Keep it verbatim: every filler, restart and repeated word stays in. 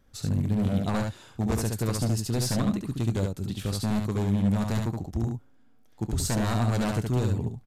se někdy mění, ale vůbec jak jste vlastně zjistili semantiku těch dat, teď vlastně jako vy máte jako kupu, kupu sena a hledáte tu jehlu.